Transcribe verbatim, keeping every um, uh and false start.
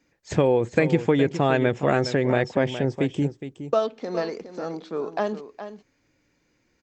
So thank so you for your time you for and for answering, answering my questions, my questions Vicky. Welcome, Alessandro. And, and